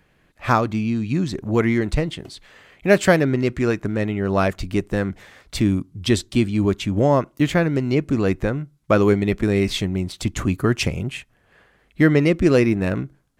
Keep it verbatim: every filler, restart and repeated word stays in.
How do you use it? What are your intentions? You're not trying to manipulate the men in your life to get them to just give you what you want. You're trying to manipulate them. By the way, manipulation means to tweak or change. You're manipulating them